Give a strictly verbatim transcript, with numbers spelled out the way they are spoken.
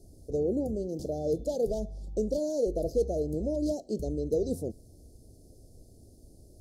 de volumen, entrada de carga, entrada de tarjeta de memoria y también de audífono.